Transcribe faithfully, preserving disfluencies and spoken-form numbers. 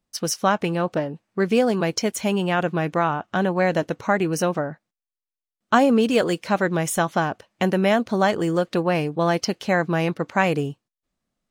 was flapping open, revealing my tits hanging out of my bra, unaware that the party was over. I immediately covered myself up, and the man politely looked away while I took care of my impropriety.